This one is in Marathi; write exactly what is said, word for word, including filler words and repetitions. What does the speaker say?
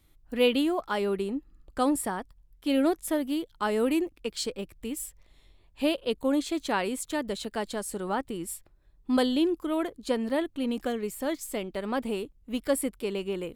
रेडिओआयोडीन कंसात किरणोत्सर्गी आयोडीन एकशे एकतीस हे एकोणीसशे चाळीसच्या दशकाच्या सुरुवातीस मल्लिन्क्रोड जनरल क्लिनिकल रिसर्च सेंटरमध्ये विकसित केले गेले.